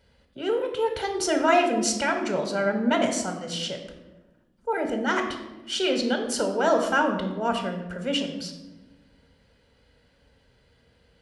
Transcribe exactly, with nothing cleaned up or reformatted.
You and your ten surviving scoundrels are a menace on this ship. More than that, she is none so well found in water and provisions.